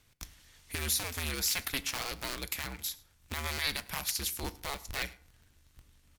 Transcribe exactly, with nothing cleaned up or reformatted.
He was something of a sickly child by all accounts, never made it past his fourth birthday.